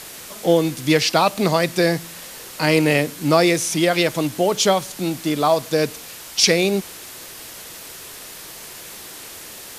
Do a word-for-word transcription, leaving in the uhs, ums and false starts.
Und wir starten heute eine neue Serie von Botschaften, die lautet Chain.